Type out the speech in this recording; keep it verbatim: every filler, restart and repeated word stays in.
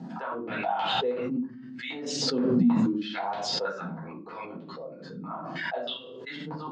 darüber nachdenken, wie es zu diesem Staatsversagen kommen konnte. Also ich bin so